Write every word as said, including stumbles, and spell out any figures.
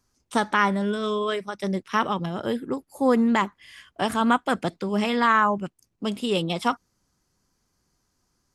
สไตล์นั้นเลยพอจะนึกภาพออกไหมว่าเอ้ยลูกคุณแบบเอ้ยเขามาเปิดประตูให้เราแบบบางทีอย่างเงี้ยชอบ